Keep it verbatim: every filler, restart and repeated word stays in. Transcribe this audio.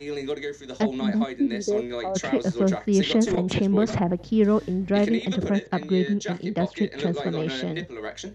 You've got to go through the whole night hiding this on like trousers or jackets. Associations and chambers have a key role in driving enterprise upgrading and industry transformation.